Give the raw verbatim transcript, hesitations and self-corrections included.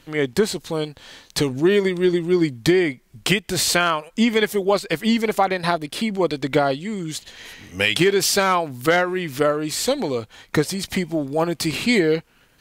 me a discipline to really, really, really dig, get the sound, even if it was, if even if I didn't have the keyboard that the guy used, Make get a sound very, very similar, because these people wanted to hear